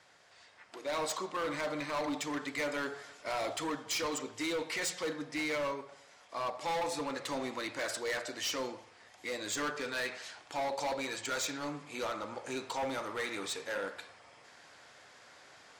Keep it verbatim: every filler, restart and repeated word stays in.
With Alice Cooper and Heaven and Hell, we toured together, uh, toured shows with Dio. Kiss played with Dio. Uh, Paul's the one that told me when he passed away after the show in Zurich the other night. Paul called me in his dressing room. He on the he called me on the radio. He said, "Eric,